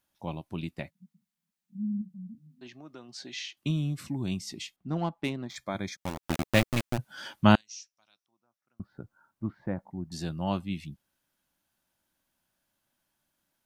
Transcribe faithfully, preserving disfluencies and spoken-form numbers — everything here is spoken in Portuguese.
Escola Politécnica. Das mudanças e influências, não apenas para a Escola Politécnica, mas para toda a França do século dezenove e vinte.